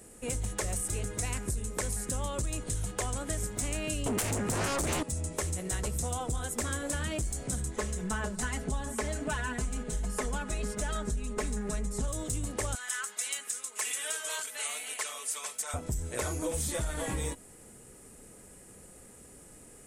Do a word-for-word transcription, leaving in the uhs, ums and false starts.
Let's get back to the story. All of this pain and ninety-four was my life, and my life wasn't right. So I reached out to you and told you what I've been through. And I'm gonna shine on it.